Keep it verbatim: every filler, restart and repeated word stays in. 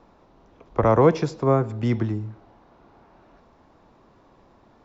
пророчества в библии